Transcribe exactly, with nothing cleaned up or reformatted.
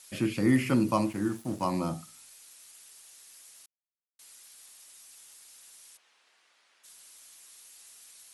是谁是胜方，谁是负方呢？